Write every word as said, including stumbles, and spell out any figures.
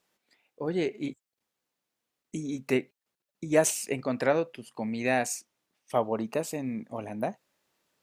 Oye, y, y te ¿y has encontrado tus comidas favoritas en Holanda?